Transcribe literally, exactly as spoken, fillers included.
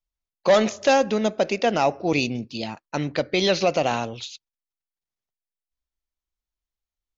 Consta d'una petita nau coríntia, amb capelles laterals.